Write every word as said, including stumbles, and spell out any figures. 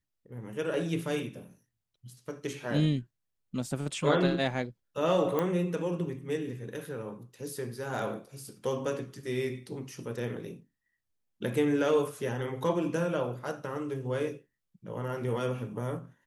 من غير اي فايده، ما استفدتش حاجه. امم ما استفدتش من وقت كمان اي حاجه. اه وكمان انت برضو بتمل في الاخر، او بتحس بزهق، او بتحس بتقعد بقى تبتدي ايه تقوم تشوف هتعمل ايه. لكن لو في يعني مقابل ده، لو حد عنده هوايه، لو انا عندي هوايه بحبها،